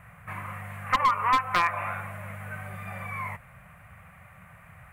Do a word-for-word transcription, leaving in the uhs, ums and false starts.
Come on, right back.